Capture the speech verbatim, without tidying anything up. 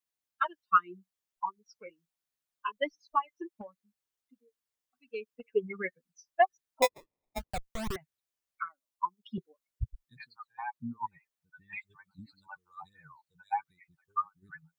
at a time on the screen, and this is why it's important to navigate between your ribbons. Let's put the left arrow on the keyboard. It's a fact noting that the exit uses the right arrow to navigate between ribbons.